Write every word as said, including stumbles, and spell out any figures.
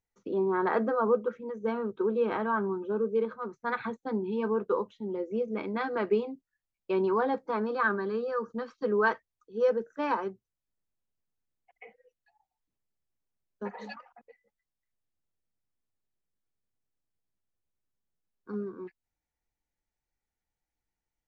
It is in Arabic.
يعني على قد ما برضو في ناس زي ما بتقولي قالوا عن مونجارو دي رخمة، بس انا حاسة ان هي برضو اوبشن لذيذ، لانها ما بين يعني ولا بتعملي عملية وفي نفس الوقت هي بتساعد. م- م.